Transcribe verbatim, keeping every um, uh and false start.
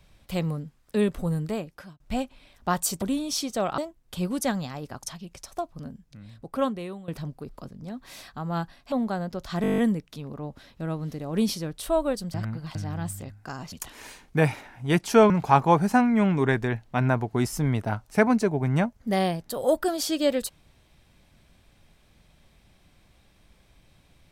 대문을 보는데 그 앞에 마치 어린 시절 개구장이 아이가 자기 이렇게 쳐다보는 음. 뭐 그런 내용을 담고 있거든요. 아마 해운과는 또 다른 느낌으로 여러분들의 어린 시절 추억을 좀 자극하지 음. 않았을까 싶습니다. 네, 옛 추억은 과거 회상용 노래들 만나보고 있습니다. 세 번째 곡은요? 네, 조금 시계를